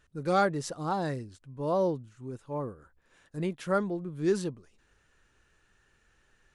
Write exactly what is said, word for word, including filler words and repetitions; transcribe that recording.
The guard's eyes bulged with horror, and he trembled visibly.